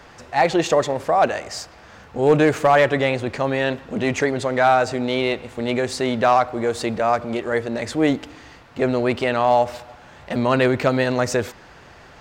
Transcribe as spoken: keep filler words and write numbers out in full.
It actually starts on Fridays. We'll do Friday after games. We come in, we do treatments on guys who need it. If we need to go see Doc, we go see Doc and get ready for the next week, give them the weekend off. And Monday we come in, like I said,